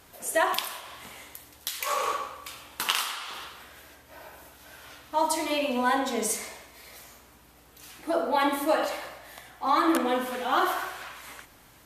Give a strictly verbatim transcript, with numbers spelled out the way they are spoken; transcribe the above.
Step. Alternating lunges. Put one foot on and one foot off.